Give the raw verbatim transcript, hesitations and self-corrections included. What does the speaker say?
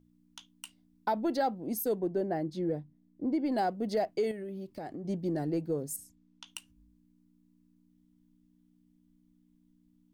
Abuja bụ isi obodo Naịjirịa. Ndị bi na Abuja erughị ka ndị bi na Lagos.